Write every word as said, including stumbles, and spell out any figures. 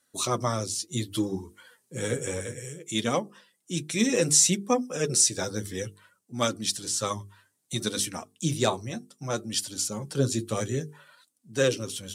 Hamas e do uh, uh, Irão, e que antecipam a necessidade de haver uma administração internacional. Idealmente, uma administração transitória das Nações